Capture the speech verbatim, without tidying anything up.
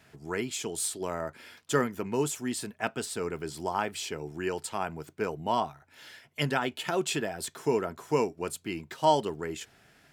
racial slur during the most recent episode of his live show, Real Time with Bill Maher. And I couch it as, quote unquote, what's being called a racial